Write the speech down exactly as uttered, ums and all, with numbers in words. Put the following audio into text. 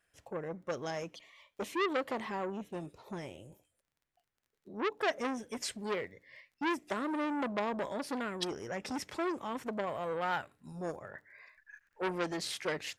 quarter, but like if you look at how we've been playing, Luka is it's weird. He's dominating the ball, but also not really. Like he's playing off the ball a lot more over this stretch